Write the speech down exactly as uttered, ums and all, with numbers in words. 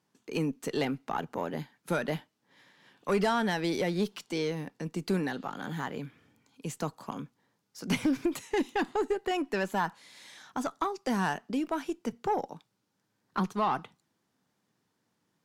inte lämpad på det, för det. Och idag när vi, jag gick till, till tunnelbanan här i, i Stockholm, så tänkte jag, jag tänkte väl så här, alltså allt det här, det är ju bara hittepå. Allt vad?